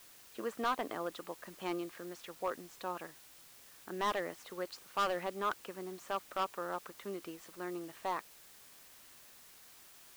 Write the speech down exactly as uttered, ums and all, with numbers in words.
He was not an eligible companion for Mister Wharton's daughter, a matter as to which the father had not given himself proper opportunities of learning the fact.